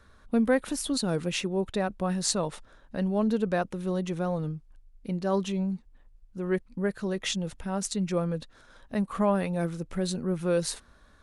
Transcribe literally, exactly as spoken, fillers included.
When breakfast was over, she walked out by herself and wandered about the village of Allenham, indulging the re- recollection of past enjoyment and crying over the present reverse.